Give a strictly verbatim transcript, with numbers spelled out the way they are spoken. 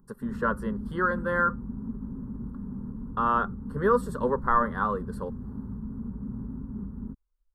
It's a few shots in here and there. Uh, Camille's just overpowering Ali this whole